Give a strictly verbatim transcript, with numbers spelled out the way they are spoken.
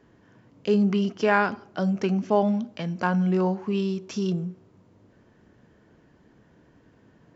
Ng Bee Kia Ng Teng Fong and Tan Leo Wee Hin